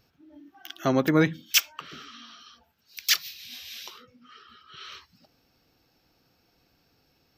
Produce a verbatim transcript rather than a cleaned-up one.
ആ മതി മതി.